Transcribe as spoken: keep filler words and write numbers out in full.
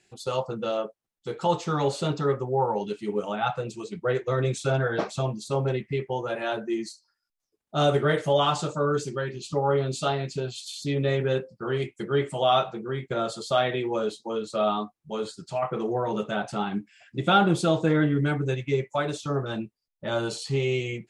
himself in the, the cultural center of the world, if you will. Athens was a great learning center. So, so many people that had these, uh, the great philosophers, the great historians, scientists, you name it. Greek, the Greek philo- the Greek uh, society was was uh, was the talk of the world at that time. He found himself there, and you remember that he gave quite a sermon as he